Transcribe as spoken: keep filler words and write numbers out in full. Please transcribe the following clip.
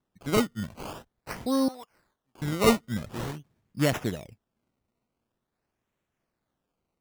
Flew yesterday.